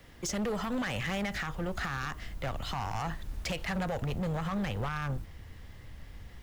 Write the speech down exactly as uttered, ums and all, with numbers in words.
ดิฉันดูห้องใหม่ให้นะคะคุณลูกค้าเดี๋ยวขอเช็คทางระบบนิดนึงว่าห้องไหนว่าง